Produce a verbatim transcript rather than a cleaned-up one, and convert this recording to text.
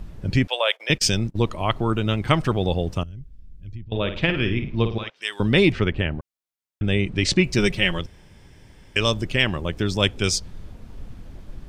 And people like Nixon look awkward and uncomfortable the whole time. And people like Kennedy look like they were made for the camera. And they, they speak to the camera. They love the camera. Like there's like this